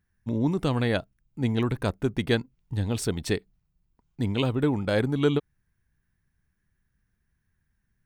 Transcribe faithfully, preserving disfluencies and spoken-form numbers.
മൂന്ന് തവണയാ നിങ്ങളുടെ കത്തെത്തിക്കാൻ ഞങ്ങൾ ശ്രമിച്ചേ, നിങ്ങൾ അവിടെ ഉണ്ടായിരുന്നില്ലല്ലോ.